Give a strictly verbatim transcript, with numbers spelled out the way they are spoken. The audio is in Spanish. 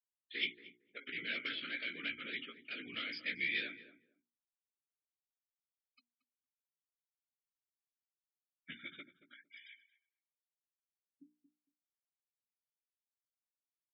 Sí, la primera persona que alguna vez me lo ha dicho, alguna vez en mi vida.